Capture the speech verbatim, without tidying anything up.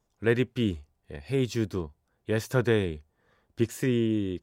Let It Be, Hey Jude, Yesterday, 빅쓰리